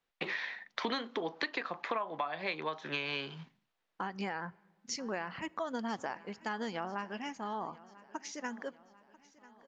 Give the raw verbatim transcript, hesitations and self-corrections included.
돈은 또 어떻게 갚으라고 말해, 이 와중에. 아니야. 친구야, 할 거는 하자. 일단은 연락을 해서 확실한 급